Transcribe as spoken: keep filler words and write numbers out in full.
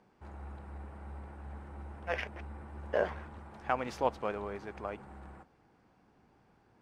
Yeah. How many slots, by the way? Is it like